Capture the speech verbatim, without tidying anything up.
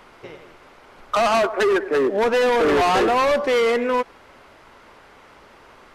ਹਾਂ ਸਹੀ ਸਹੀ ਉਹਦੇ ਉਹ ਲਵਾ ਲਓ ਤੇ ਇਹਨੂੰ